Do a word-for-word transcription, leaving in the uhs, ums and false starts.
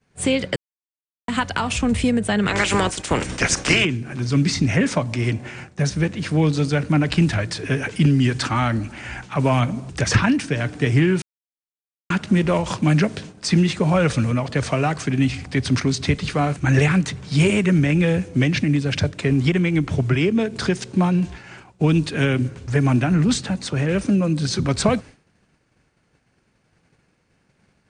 zählt, hat auch schon viel mit seinem Engagement zu tun. Das Gen, also so ein bisschen Helfergen, das werde ich wohl so seit meiner Kindheit äh, in mir tragen. Aber das Handwerk der Hilfe hat mir doch mein Job ziemlich geholfen. Und auch der Verlag, für den ich der zum Schluss tätig war. Man lernt jede Menge Menschen in dieser Stadt kennen, jede Menge Probleme trifft man. Und äh, wenn man dann Lust hat zu helfen und es überzeugt,